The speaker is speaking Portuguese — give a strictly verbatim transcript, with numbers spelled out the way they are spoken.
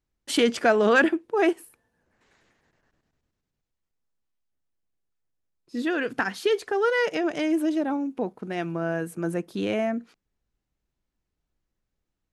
Cheia de calor, pois. Juro. Tá, cheia de calor é, é- é exagerar um pouco, né? Mas, mas aqui é.